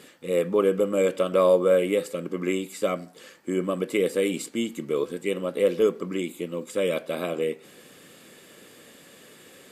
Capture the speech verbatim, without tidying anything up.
Eh, både bemötande av eh, gästande publik samt hur man beter sig i speakerbåset genom att elda upp publiken och säga att det här är